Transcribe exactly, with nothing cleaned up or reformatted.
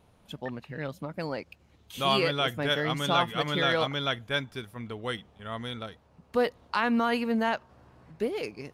material. It's not gonna like. No, I mean like I mean like I mean like I mean like dented from the weight. You know what I mean? Like. But I'm not even that big.